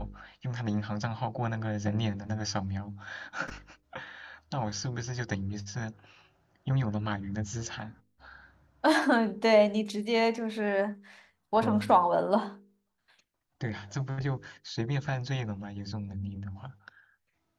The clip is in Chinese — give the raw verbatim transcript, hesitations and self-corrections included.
用他的银行账号过那个人脸的那个扫描，那我是不是就等于是拥有了马云的资产？对你直接就是活成嗯，爽文了。对啊，这不就随便犯罪了吗？有这种能力的话，